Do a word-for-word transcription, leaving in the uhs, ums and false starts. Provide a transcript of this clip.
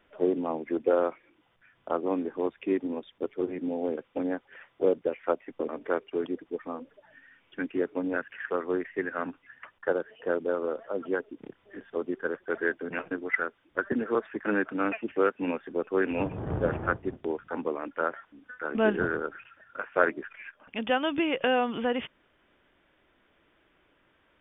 په موجوده از آن لحاظ که مناسبت‌های ما و یکمانی باید در سطح بلندتر تولید بکنند، چون که یکمانی از کشورهای خیلی هم ترقی کرده و از یک اقتصادی ترقی در دنیا می باشد. از این لحاظ فکر میکنم که باید مناسبت‌های ما در سطح بورسان بلندتر در اثر گرفته شد. جناب ظریف